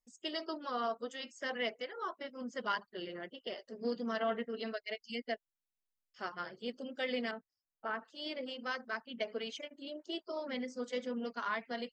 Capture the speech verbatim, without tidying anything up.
इसके लिए तुम अ, वो जो एक सर रहते हैं ना वहाँ पे, तुम उनसे बात कर लेना, ठीक है? तो वो तुम्हारा ऑडिटोरियम वगैरह क्लियर कर। हाँ हाँ, ये तुम कर लेना। बाकी रही बात बाकी डेकोरेशन टीम की, तो मैंने सोचा जो हम लोग का आर्ट वाले